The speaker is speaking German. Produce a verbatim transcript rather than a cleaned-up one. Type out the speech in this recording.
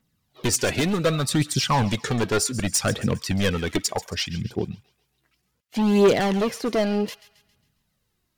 bis dahin und dann natürlich zu schauen, wie können wir das über die Zeit hin optimieren. Und da gibt es auch verschiedene Methoden. Wie äh, legst du denn